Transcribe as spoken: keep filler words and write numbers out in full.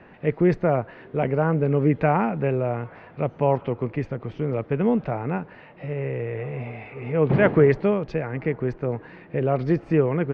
È questa la grande novità del rapporto con chi sta costruendo la Pedemontana e, e oltre a questo c'è anche questa elargizione.